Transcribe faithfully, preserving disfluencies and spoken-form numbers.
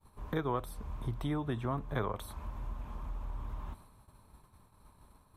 Edwards y tío de Joan Edwards.